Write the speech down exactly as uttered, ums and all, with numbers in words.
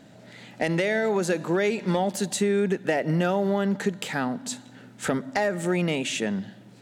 And there was a great multitude that no one could count, from every nation